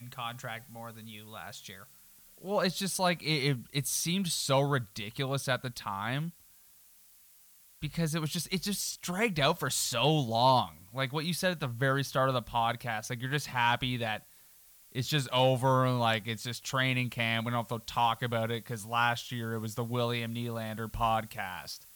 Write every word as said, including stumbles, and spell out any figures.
contract more than you last year. Well, it's just like it, it, it seemed so ridiculous at the time because it was just it just dragged out for so long. Like what you said at the very start of the podcast, like you're just happy that it's just over and like it's just training camp. We don't have to talk about it because last year it was the William Nylander podcast.